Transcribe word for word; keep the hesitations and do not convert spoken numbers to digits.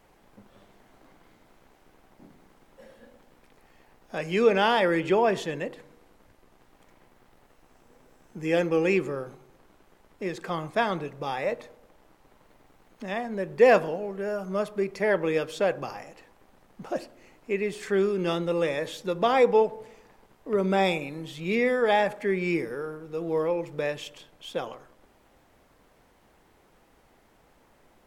Uh, you and I rejoice in it. The unbeliever is confounded by it, and the devil uh, must be terribly upset by it. But it is true nonetheless. The Bible remains, year after year, the world's best seller.